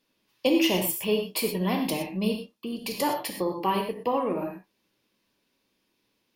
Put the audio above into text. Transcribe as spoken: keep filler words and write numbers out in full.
Interest paid to the lender may be deductible by the borrower.